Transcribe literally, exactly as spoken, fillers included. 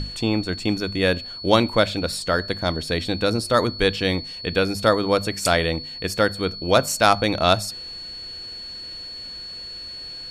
teams or teams at the edge one question to start the conversation. It doesn't start with bitching. It doesn't start with what's exciting. It starts with what's stopping us.